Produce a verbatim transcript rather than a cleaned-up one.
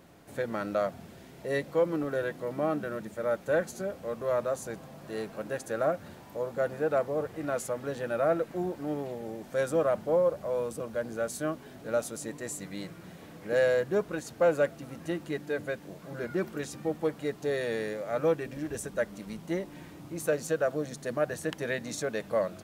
fait mandat. Et comme nous le recommandent nos différents textes, on doit dans ce contexte-là organiser d'abord une assemblée générale où nous faisons rapport aux organisations de la société civile. Les deux principales activités qui étaient faites, ou les deux principaux points qui étaient à l'ordre du jour de cette activité, il s'agissait d'abord justement de cette reddition des comptes.